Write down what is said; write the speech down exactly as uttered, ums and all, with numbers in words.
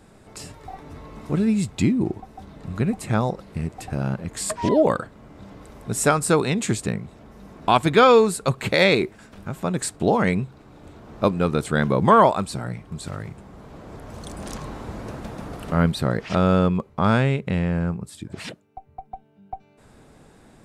What do these do? I'm going to tell it uh, explore. This sounds so interesting. Off it goes. Okay. Have fun exploring. Oh, no, that's Rambo. Merle, I'm sorry. I'm sorry. I'm sorry. Um, I am... Let's do this.